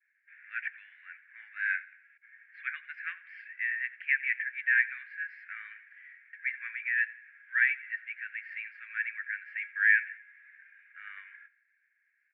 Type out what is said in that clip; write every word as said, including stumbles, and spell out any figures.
electrical and all that. So I hope this helps. It, it can be a tricky diagnosis. Um, the reason why we get it right is because we've seen so many work on the same brand. Um,